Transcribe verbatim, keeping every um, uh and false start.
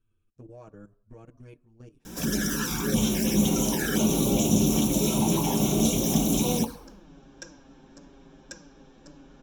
The water brought a great relief.